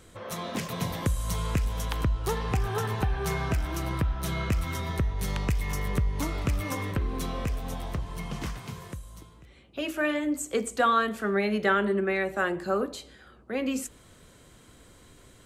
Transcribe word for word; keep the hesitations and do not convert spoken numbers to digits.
Hey friends, it's Dawn from Randy Dawn and a Marathon Coach. Randy's